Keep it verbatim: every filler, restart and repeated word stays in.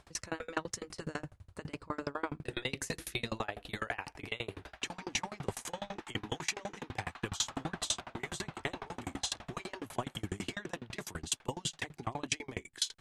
just kind of melt into the, the decor of the room. It makes it feel like you're at the game. To enjoy the full emotional impact of sports, music, and movies, we invite you to hear the difference Bose technology makes.